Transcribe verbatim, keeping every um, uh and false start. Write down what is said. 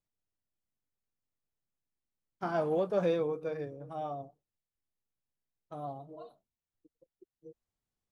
हाँ वो तो है, वो तो है। हाँ हाँ